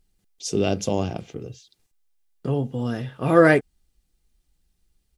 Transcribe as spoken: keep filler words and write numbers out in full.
So that's all I have for this. Oh boy. All right.